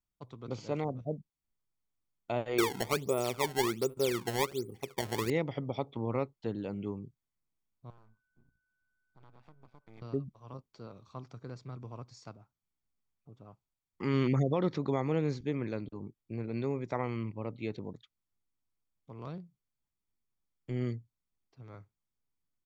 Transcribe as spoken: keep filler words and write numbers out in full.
حط البيض في بس انا الاخر بقى. بحب، ايوه بحب افضل بدل البهارات اللي بنحطها الخارجيه، بحب احط بهارات الاندومي. اه، انا بحب احط بهارات خلطه كده اسمها البهارات السبعه، لو تعرف. أمم، ما هي برضه تبقى معموله نسبيا من الاندومي، ان الاندومي بيتعمل من البهارات ديت برضه. والله. امم. تمام.